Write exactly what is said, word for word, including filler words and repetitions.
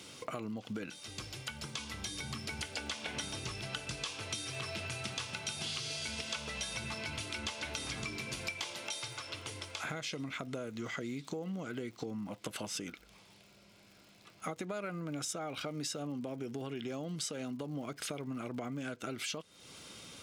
المقبل. هاشم الحداد يحييكم وإليكم التفاصيل. اعتبارا من الساعة الخامسة من بعد ظهر اليوم سينضم أكثر من أربعمائة ألف شخص